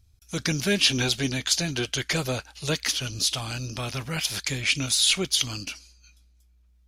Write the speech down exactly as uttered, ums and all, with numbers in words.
The convention has been extended to cover Liechtenstein by the ratification of Switzerland.